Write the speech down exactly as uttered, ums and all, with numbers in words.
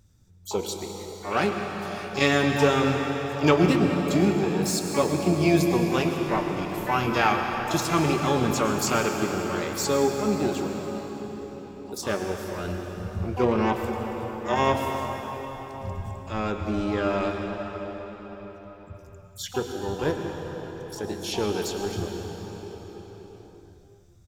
so to speak, all right? And, um, you know, we didn't do this, but we can use the length property to find out just how many elements are inside of a given array. So let me do this real quick. Let's have a little fun. I'm going off, off uh, the uh, script a little bit, because I didn't show this originally.